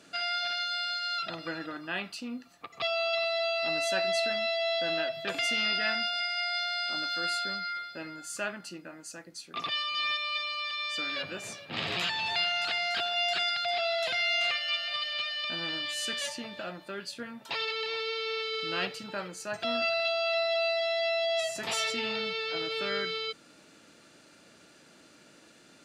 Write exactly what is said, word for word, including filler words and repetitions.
And I'm going to go nineteenth on the second string, then that fifteen again on the first string, then the seventeenth on the second string. So we have this. And then the sixteenth on the third string, nineteenth on the second, sixteen on the third,